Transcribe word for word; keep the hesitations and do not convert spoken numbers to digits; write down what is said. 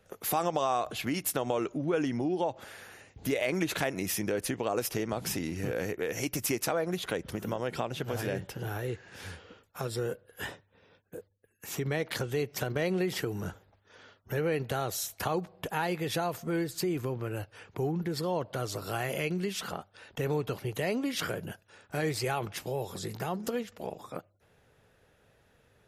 Fangen wir an Schweiz nochmal. Ueli Maurer. Die Englischkenntnisse sind ja jetzt überall ein Thema gewesen. Hätten Sie jetzt auch Englisch geredet mit dem amerikanischen Präsidenten? Nein, nein. Also, Sie merken jetzt am Englisch um. Wenn das die Haupteigenschaft müsste sein von einem Bundesrat, dass er kein Englisch kann, der muss doch nicht Englisch können. Unsere Amtssprachen sind andere Sprachen.